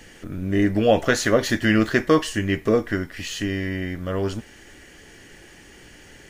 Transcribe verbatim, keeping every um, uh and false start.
Mais bon, après, c'est vrai que c'était une autre époque. C'est une époque qui s'est malheureusement